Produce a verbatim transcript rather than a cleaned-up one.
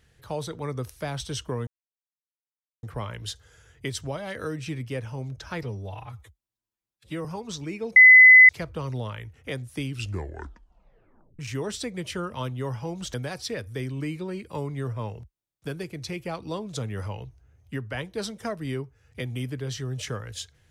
calls it one of the fastest growing crimes. It's why I urge you to get Home Title Lock. Your home's legal kept online, and thieves know it. Your signature on your home, and that's it. They legally own your home. Then they can take out loans on your home. Your bank doesn't cover you, and neither does your insurance.